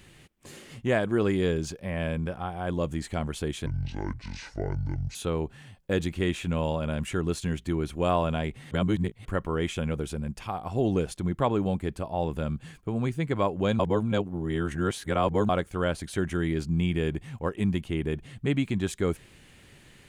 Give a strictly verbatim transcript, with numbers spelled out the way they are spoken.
Yeah, it really is, and I, I love these conversations. I just find them so educational, and I'm sure listeners do as well. And I, I'm in preparation. I know there's an entire whole list, and we probably won't get to all of them. But when we think about when robotic thoracic surgery is needed or indicated, maybe you can just go